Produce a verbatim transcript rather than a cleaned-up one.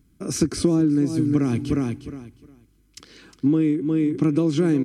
сексуальность в браке. Мы, мы продолжаем